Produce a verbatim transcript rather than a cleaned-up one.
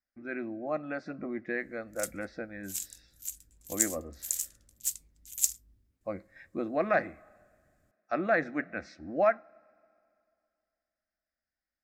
There is one lesson to be taken, that lesson is forgive others. Okay. Because wallahi, Allah is witness, what